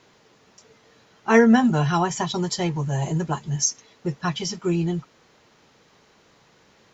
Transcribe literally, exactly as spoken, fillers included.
I remember how I sat on the table there in the blackness, with patches of green and